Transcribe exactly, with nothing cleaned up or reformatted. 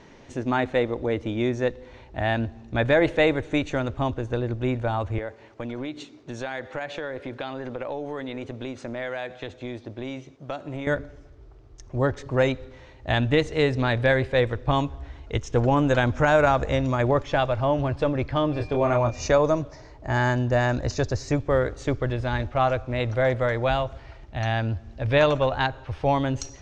This is my favorite way to use it. Um, my very favorite feature on the pump is the little bleed valve here. When you reach desired pressure, if you've gone a little bit over and you need to bleed some air out, just use the bleed button here. Works great. Um, this is my very favorite pump. It's the one that I'm proud of in my workshop at home. When somebody comes, it's the one I want to show them. And um, it's just a super, super designed product, made very, very well. Um, available at Performance.